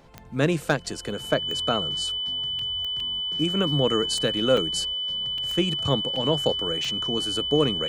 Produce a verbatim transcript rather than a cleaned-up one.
Many factors can affect this balance. Even at moderate steady loads, feed pump on-off operation causes a boiling rate